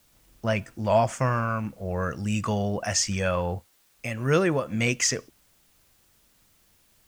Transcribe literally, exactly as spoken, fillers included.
like law firm or legal S E O. And really what makes it